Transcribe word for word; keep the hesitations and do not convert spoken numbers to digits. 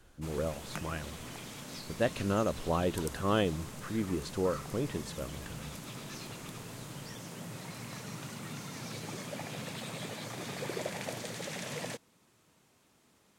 Morrel smiled. But that cannot apply to the time previous to our acquaintance, Valentine.